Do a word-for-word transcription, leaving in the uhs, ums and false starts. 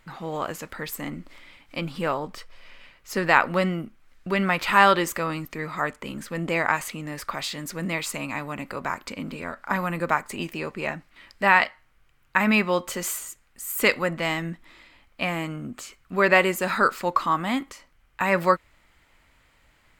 whole as a person and healed, so that when when my child is going through hard things, when they're asking those questions, when they're saying, I want to go back to India, or I want to go back to Ethiopia, that I'm able to s- sit with them, and where that is a hurtful comment, I have worked